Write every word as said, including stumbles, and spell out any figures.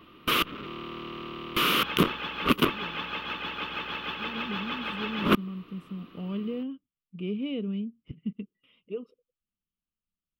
Manutenção. Olha, guerreiro, hein? Eu